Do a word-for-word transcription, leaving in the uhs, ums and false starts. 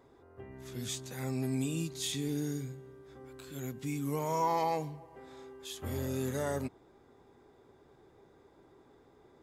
First time to meet you, could I be wrong? I swear that I've